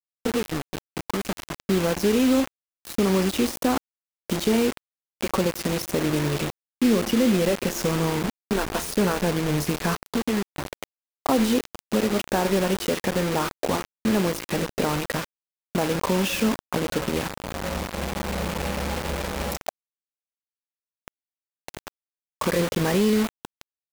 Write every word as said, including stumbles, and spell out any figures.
Viva Zurigo, sono musicista, D J e collezionista di vinili. Inutile dire che sono un'appassionata di musica. Oggi vorrei portarvi alla ricerca dell'acqua nella musica elettronica, dall'inconscio all'utopia. Correnti marine,